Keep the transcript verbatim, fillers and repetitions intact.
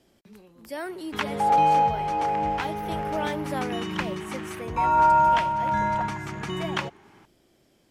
Don't you dare switch away. I think rhymes are okay since they never decay. I can